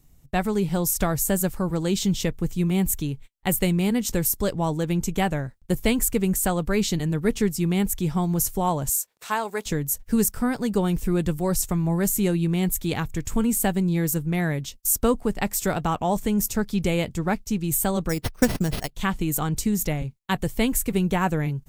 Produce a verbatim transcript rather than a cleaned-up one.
Beverly Hills star says of her relationship with Umansky as they managed their split while living together. The Thanksgiving celebration in the Richards-Umansky home was flawless. Kyle Richards, who is currently going through a divorce from Mauricio Umansky after twenty-seven years of marriage, spoke with Extra about all things Turkey Day at DirecTV Celebrate Christmas at Kathy's on Tuesday. At the Thanksgiving gathering,